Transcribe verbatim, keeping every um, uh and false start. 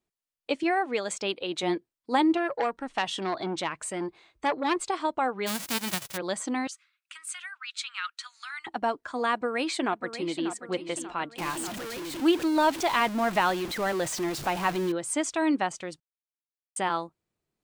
If you're a real estate agent, lender, or professional in Jackson that wants to help our real estate investor listeners, consider reaching out to learn about collaboration opportunities with this podcast. We'd love to add more value to our listeners by having you assist our investors sell,